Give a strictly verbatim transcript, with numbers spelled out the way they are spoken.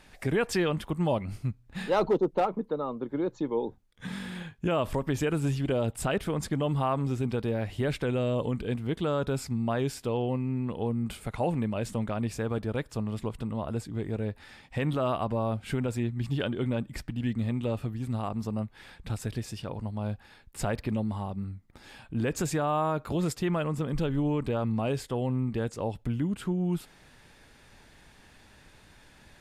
Grüezi und guten Morgen. Ja, guten Tag miteinander. Grüezi wohl. Ja, freut mich sehr, dass Sie sich wieder Zeit für uns genommen haben. Sie sind ja der Hersteller und Entwickler des Milestone und verkaufen den Milestone gar nicht selber direkt, sondern das läuft dann immer alles über Ihre Händler. Aber schön, dass Sie mich nicht an irgendeinen x-beliebigen Händler verwiesen haben, sondern tatsächlich sich ja auch nochmal Zeit genommen haben. Letztes Jahr, großes Thema in unserem Interview, der Milestone, der jetzt auch Bluetooth